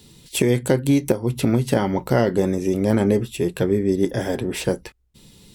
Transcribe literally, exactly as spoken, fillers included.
Ekicweka k'eitaho kimwe kya mukaaga nizingana n'ebicweka bibiri ahari bishatu.